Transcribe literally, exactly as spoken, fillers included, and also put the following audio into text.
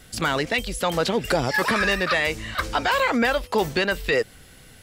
Smiley, thank you so much, oh God, for coming in today. About our medical benefit.